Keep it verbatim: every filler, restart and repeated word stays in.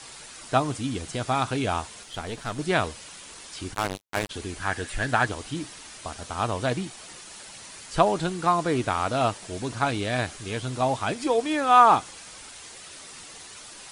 当即眼前发黑啊，啥也看不见了。其他人开始对他是拳打脚踢，把他打倒在地。乔成刚被打得苦不堪言，连声高喊：“救命啊！”